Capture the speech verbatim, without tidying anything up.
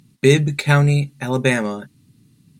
Bibb County, Alabama.